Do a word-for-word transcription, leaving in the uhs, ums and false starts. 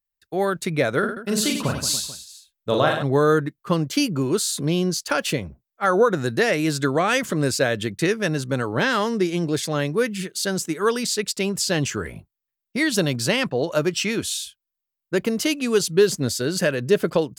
or together in sequence. The Latin word contiguous means touching. Our word of the day is derived from this adjective and has been around the English language since the early sixteenth century. Here's an example of its use. The contiguous businesses had a difficult